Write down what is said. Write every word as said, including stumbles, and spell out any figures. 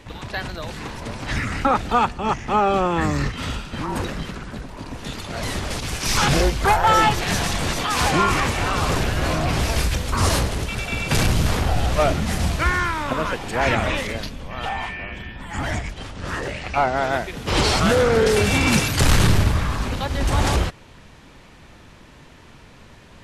站着走。哈哈哈哈！拜拜。喂，他们神奇来着？哎哎哎！